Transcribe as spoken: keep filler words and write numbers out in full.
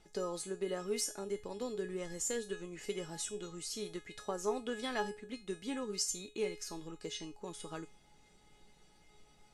quatorze, le Bélarus, indépendante de l'U R S S devenue Fédération de Russie depuis trois ans, devient la République de Biélorussie et Alexandre Loukachenko en sera le